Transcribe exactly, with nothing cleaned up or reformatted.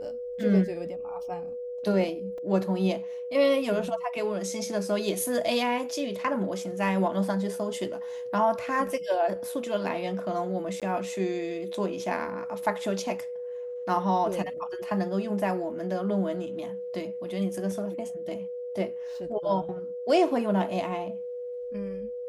的，这个就有点麻烦了。嗯，对，我同意，因为有的时候他给我的信息的时候也是 A I 基于它的模型在网络上去搜取的，然后它这个数据的来源可能我们需要去做一下 factual check， 然后才能保证它能够用在我们的论文里面。对，我觉得你这个说的非常对。对，我我也会用到 A I。嗯。